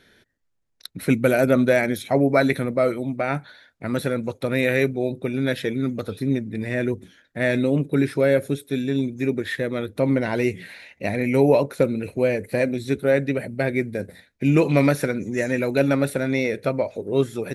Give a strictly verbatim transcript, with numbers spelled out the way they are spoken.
في البني ادم ده، يعني اصحابه بقى اللي كانوا بقى يقوم بقى، يعني مثلا البطانيه اهي، بقوم كلنا شايلين البطاطين مدينها له. آه نقوم كل شويه في وسط الليل نديله برشامه نطمن عليه، يعني اللي هو اكتر من اخوات، فاهم؟ الذكريات دي بحبها جدا. اللقمه مثلا، يعني لو جالنا مثلا ايه طبق رز